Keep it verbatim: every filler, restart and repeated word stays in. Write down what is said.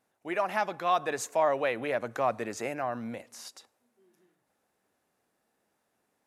We don't have a God that is far away. We have a God that is in our midst.